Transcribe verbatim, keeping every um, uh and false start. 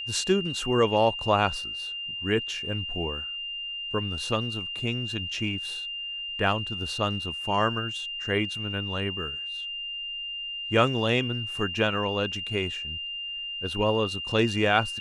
The students were of all classes, rich and poor, from the sons of kings and chiefs down to the sons of farmers, tradesmen, and laborers. Young laymen for general education, as well as ecclesiastics